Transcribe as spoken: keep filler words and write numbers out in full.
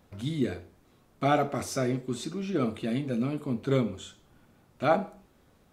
guia para passar com o cirurgião, que ainda não encontramos, tá?